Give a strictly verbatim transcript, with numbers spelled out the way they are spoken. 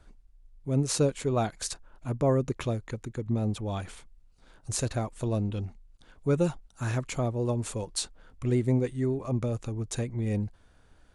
When the search relaxed, I borrowed the cloak of the good man's wife, and set out for London, whither I have travelled on foot, believing that you and Bertha would take me in.